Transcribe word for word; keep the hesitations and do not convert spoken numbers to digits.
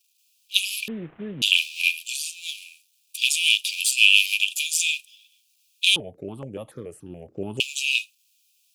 意思也。我国中比较特殊，我国中。